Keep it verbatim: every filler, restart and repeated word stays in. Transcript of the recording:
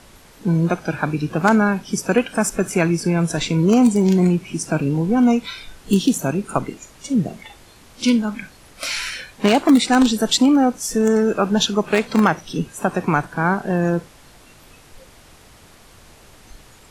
doktor habilitowana, historyczka specjalizująca się między innymi w historii mówionej i historii kobiet. Dzień dobry. Dzień dobry. No ja pomyślałam, że zaczniemy od, od naszego projektu Matki, Statek Matka.